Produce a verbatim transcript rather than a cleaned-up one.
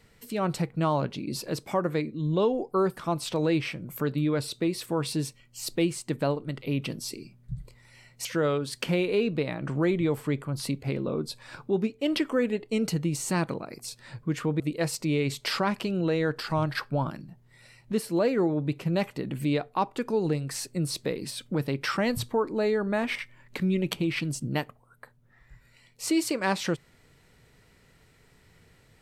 Raytheon Technologies as part of a low Earth constellation for the U S Space Force's Space Development Agency. Astro's Ka band radio frequency payloads will be integrated into these satellites, which will be the S D A's Tracking Layer Tranche one. This layer will be connected via optical links in space with a transport layer mesh communications network. Cesium Astro